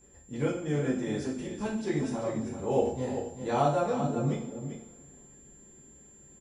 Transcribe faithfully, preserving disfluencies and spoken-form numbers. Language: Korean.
이런 면에 대해서 비판적인 사람들도 예, 예. 야당은 못 믿